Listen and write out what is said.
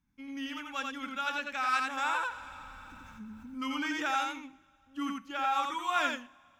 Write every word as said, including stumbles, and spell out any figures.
นี้มันวันหยุดราชการฮะรู้หรือยังหยุดยาวด้วย